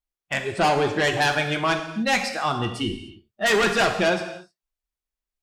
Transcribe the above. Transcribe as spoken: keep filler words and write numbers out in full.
And it's always great having him on next on the tee. Hey, what's up, cuz?